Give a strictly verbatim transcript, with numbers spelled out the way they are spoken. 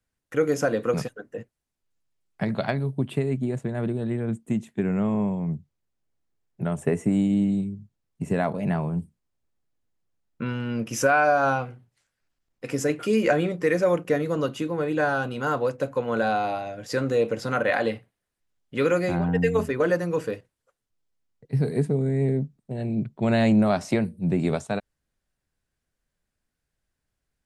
Creo que sale No, próximamente. algo, algo escuché de que iba a salir una película de Lilo y Stitch, pero no, no sé si, si será buena, weón. Mm, quizá. Es que ¿sabes qué? A mí me interesa porque a mí cuando chico me vi la animada, pues esta es como la versión de personas reales. Yo creo que igual le Ah, tengo fe, igual le tengo fe. eso, eso es una- como una innovación de que pasara